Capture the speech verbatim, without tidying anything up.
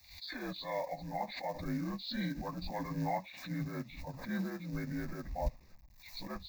phase uh, of notch pathway, you will see what is called a notch cleavage or cleavage mediated pathway. So let's